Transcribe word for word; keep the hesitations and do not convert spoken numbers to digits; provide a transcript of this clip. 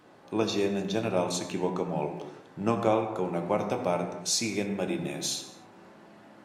La gent en general s'equivoca molt, no cal que una quarta part siguen mariners.